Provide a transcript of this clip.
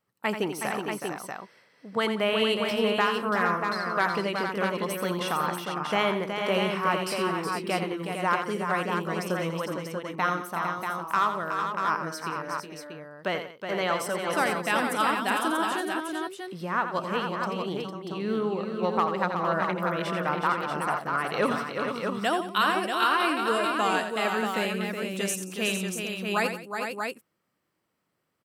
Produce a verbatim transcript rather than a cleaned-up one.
I think so. I think so. When they came back around after they did their little slingshot, then they had to get it exactly the right angle so they wouldn't bounce off our atmosphere. But and they also sorry bounce off. That's an option. That's an option. Yeah. Well, hey, you tell me. You will probably have more information about that stuff than I do. Nope. I I thought everything just came right right right.